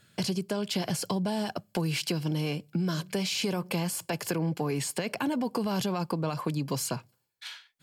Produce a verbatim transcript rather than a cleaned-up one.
Ředitel ČSOB pojišťovny, máte široké spektrum pojistek, anebo kovářová kobyla chodí bosa?